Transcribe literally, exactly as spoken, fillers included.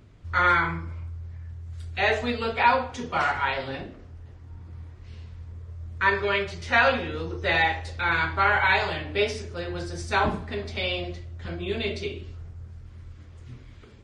Um, as we look out to Bar Island, I'm going to tell you that uh, Bar Island basically was a self-contained community.